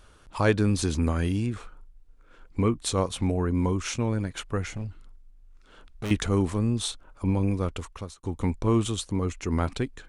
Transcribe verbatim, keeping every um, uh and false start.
Haydn's is naive. Mozart's more emotional in expression. Beethoven's, among that of classical composers, the most dramatic.